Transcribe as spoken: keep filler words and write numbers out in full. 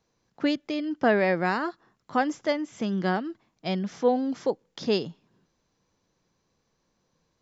Quentin Pereira, Constance Singam and Foong Fook Kay